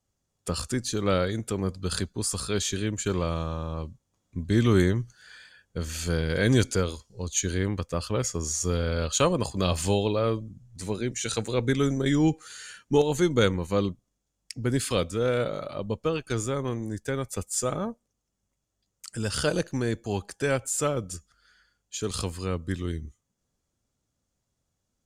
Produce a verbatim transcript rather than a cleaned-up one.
התחתית של האינטרנט בחיפוש אחרי שירים של הבילויים, ואין יותר עוד שירים בתכלס, אז uh, עכשיו אנחנו נעבור לדברים שחברי הבילויים היו מעורבים בהם, אבל בנפרד. זה, בפרק הזה ניתן הצצה לחלק מפרויקטי הצד של חברי הבילויים.